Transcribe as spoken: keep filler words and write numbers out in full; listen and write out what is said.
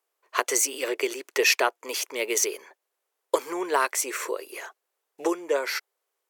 hatte sie ihre geliebte Stadt nicht mehr gesehen. Und nun lag sie vor ihr, wunderschön,